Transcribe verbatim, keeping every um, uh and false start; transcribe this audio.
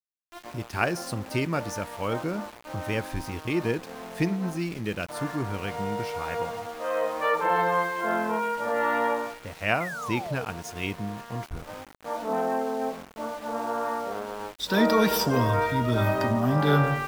Details zum Thema dieser Folge und wer für sie redet, finden Sie in der dazugehörigen Beschreibung. Der Herr segne alles Reden und Hören. Stellt euch vor, liebe Gemeinde,